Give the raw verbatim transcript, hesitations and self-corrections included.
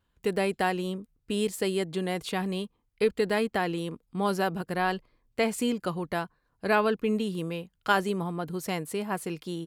ابتدائی تعلیم پیر سید جنید شاہ نے ابتدائی تعلیم موضع بھکرال تحصیل کہوٹہ راولپنڈی ہی میں قاضی محمد حسین سے حاصل کی۔